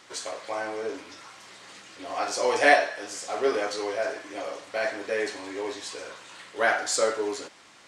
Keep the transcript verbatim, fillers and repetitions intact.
start playing with it. And, you know, I just always had it. I, just, I really, I just always had it. You know, back in the days when we always used to rap in circles and